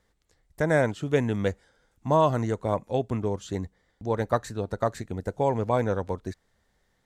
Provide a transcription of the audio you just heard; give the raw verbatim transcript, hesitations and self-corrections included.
Tänään syvennymme maahan, joka Open Doorsin vuoden kaksituhattakaksikymmentäkolme Vaino-raportissa